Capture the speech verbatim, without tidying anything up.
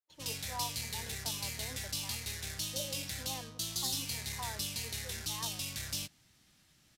to withdraw from money from her bank account. The A T M claimed her card was invalid.